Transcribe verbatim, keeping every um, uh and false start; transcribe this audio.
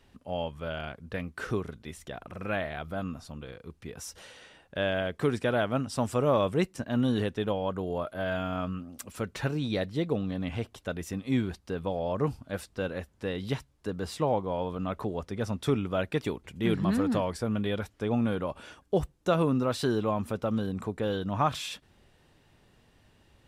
av eh, den kurdiska räven som det uppges. Eh, kurdiska räven som för övrigt, en nyhet idag då, eh, för tredje gången är häktad i sin utevaro efter ett eh, jättebeslag av narkotika som Tullverket gjort. Det gjorde mm. man för ett tag sedan, men det är rättegång nu då. åttahundra kilo amfetamin, kokain och hasch.